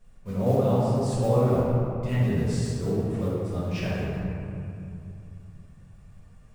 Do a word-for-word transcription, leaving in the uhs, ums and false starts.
When all else is swallowed up, tenderness still floats unshackled.